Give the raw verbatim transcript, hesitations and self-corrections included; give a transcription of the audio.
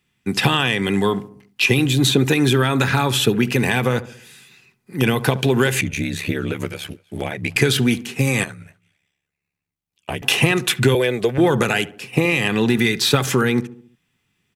time, and we're changing some things around the house so we can have a, you know, a couple of refugees here live with us. Why? Because we can. I can't go end the war, but I can alleviate suffering